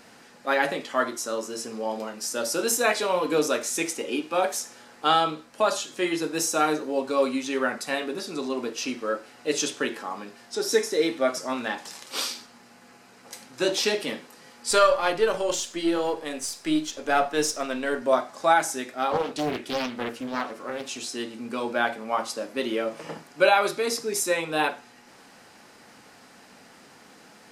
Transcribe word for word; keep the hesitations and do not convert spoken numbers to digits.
Like, I think Target sells this in Walmart and stuff. So this is actually only goes like six to eight bucks. Um, plus figures of this size will go usually around ten, but this one's a little bit cheaper. It's just pretty common. So six to eight bucks on that. The chicken. So I did a whole spiel and speech about this on the Nerd Block Classic. I won't do it again, but if you want, if you're interested, you can go back and watch that video. But I was basically saying that